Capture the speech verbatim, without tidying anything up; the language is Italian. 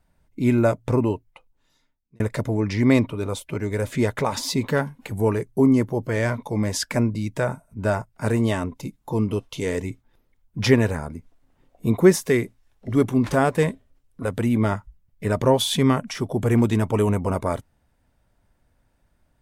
il prodotto, nel capovolgimento della storiografia classica che vuole ogni epopea come scandita da regnanti condottieri generali. In queste due puntate, la prima e la prossima, ci occuperemo di Napoleone Bonaparte.